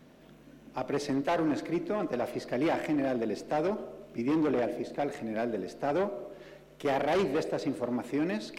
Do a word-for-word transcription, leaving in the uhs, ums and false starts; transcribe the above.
a presentar un escrito ante la Fiscalía General del Estado, pidiéndole al Fiscal General del Estado que, a raíz de estas informaciones